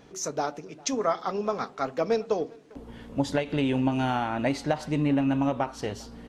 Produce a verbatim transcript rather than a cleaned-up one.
sa dating itsura ang mga kargamento. Most likely yung mga na-slash din nilang ng mga boxes